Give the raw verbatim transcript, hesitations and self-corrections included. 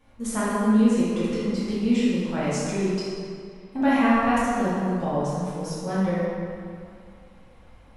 The sound of the music drifted into the usually quiet street, and by half past eleven the ball was in full splendor.